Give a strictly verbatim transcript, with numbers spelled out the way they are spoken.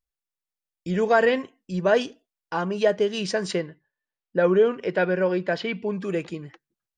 Hirugarren ibai-amillategi izan zen, laurehun eta berrogeita sei punturekin.